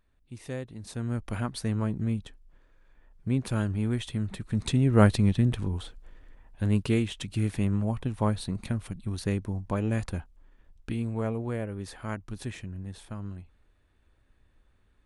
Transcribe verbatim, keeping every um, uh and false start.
He said in summer perhaps they might meet. Meantime he wished him to continue writing at intervals, and engaged to give him what advice and comfort he was able by letter, being well aware of his hard position in his family.